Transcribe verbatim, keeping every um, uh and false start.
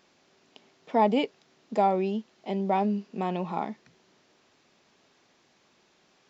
Pradip Gauri and Ram Manohar